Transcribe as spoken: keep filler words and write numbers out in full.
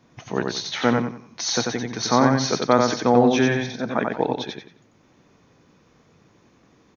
for its trend-setting designs, advanced technology, and high quality.